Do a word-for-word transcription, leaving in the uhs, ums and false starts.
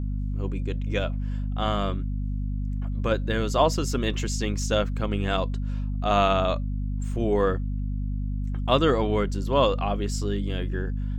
he'll be good to go. Um, but there was also some interesting stuff coming out uh, for other awards as well. Obviously, you know, your